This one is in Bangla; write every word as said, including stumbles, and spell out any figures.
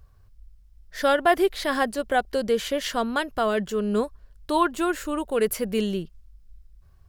সর্বাধিক সাহায্যপ্রাপ্ত দেশের সম্মান পাওয়ার জন্য তোড়জোড় শুরু করেছে দিল্লি।